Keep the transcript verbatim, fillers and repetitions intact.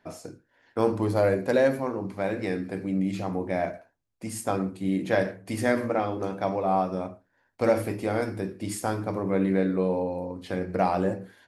non puoi usare il telefono, non puoi fare niente, quindi diciamo che ti stanchi, cioè ti sembra una cavolata, però effettivamente ti stanca proprio a livello cerebrale.